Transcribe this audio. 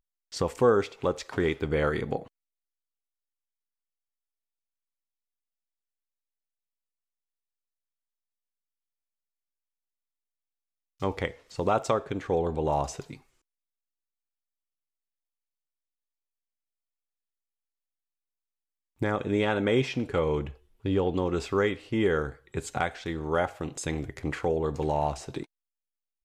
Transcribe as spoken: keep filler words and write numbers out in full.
So first, let's create the variable. Okay, so that's our controller velocity. Now in the animation code, you'll notice right here, it's actually referencing the controller velocity.